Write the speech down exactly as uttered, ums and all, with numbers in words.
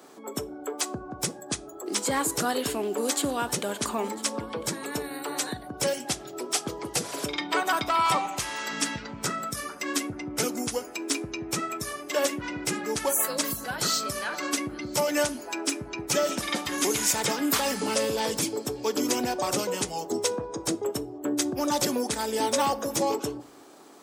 Just got it from Gucci Wap dot com. So flashy now. Oh yeah, hey, police I don't find my light, but you don't have pardon them all. Una chumukali anakupo.